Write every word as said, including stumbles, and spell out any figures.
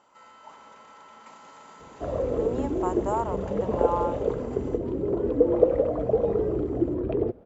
мне подарок два